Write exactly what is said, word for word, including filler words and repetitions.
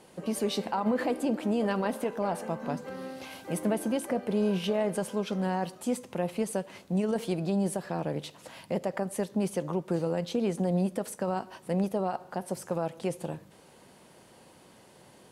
описывающих, а мы хотим к ней на мастер-класс попасть. Из Новосибирска приезжает заслуженный артист, профессор Нилов Евгений Захарович. Это концертмейстер группы «Виолончели» знаменитого, знаменитого Кацовского оркестра.